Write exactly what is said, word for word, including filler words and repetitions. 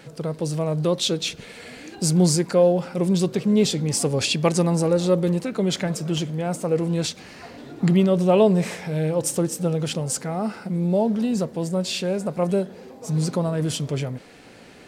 która pozwala dotrzeć z muzyką również do tych mniejszych miejscowości. Bardzo nam zależy, aby nie tylko mieszkańcy dużych miast, ale również gmin oddalonych od stolicy Dolnego Śląska mogli zapoznać się z naprawdę z muzyką na najwyższym poziomie.